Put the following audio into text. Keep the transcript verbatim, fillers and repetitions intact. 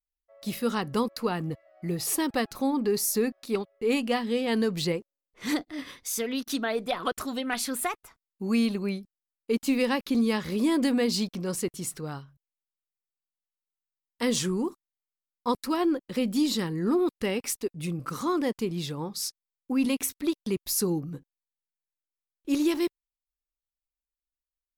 qui fera d'Antoine le saint patron de ceux qui ont égaré un objet. Celui qui m'a aidé à retrouver ma chaussette? Oui, Louis. Et tu verras qu'il n'y a rien de magique dans cette histoire. Un jour, Antoine rédige un long texte d'une grande intelligence où il explique les psaumes. Il y avait